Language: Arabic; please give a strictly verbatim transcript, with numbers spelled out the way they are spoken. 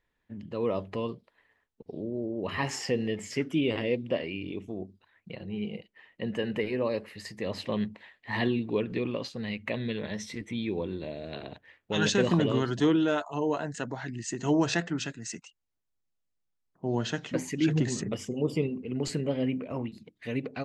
دوري ابطال، وحاسس ان السيتي هيبدأ يفوق يعني. انت انت ايه رأيك في السيتي اصلا؟ هل جوارديولا اصلا هيكمل مع السيتي ولا انا ولا كده شايف ان خلاص؟ جوارديولا هو انسب واحد للسيتي، هو شكله شكل سيتي، هو شكله بس شكل ليهم السيتي. بس الموسم الموسم ده غريب قوي، غريب